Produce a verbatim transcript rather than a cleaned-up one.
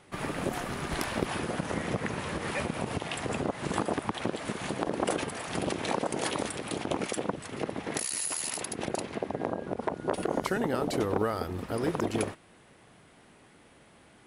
Turning onto a run, I leave the gym.